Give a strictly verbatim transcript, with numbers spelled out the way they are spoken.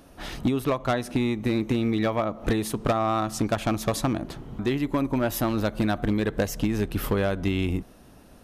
e os locais que tem, tem melhor preço para se encaixar no seu orçamento. Desde quando começamos aqui na primeira pesquisa, que foi a de